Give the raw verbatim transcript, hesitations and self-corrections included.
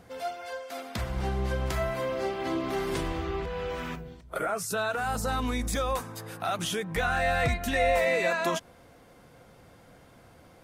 Раз за разом идет, обжигая и тлея то,